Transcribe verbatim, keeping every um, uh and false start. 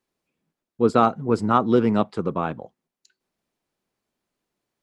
was not, was not living up to the Bible.